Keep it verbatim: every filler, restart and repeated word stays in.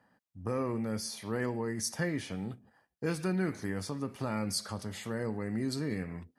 Bowness railway station is the nucleus of the planned Scottish Railway Museum.